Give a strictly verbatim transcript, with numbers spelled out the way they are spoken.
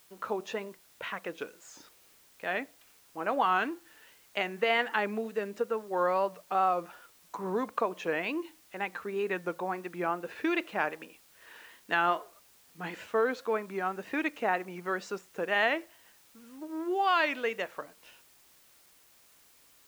coaching packages, okay? one-on-one. And then I moved into the world of group coaching, and I created the Going Beyond the Food Academy. Now, my first Going Beyond the Food Academy versus today, widely different.